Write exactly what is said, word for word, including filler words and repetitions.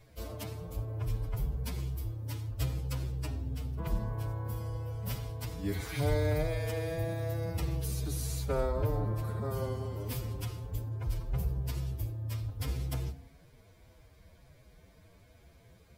Your hands are so cold.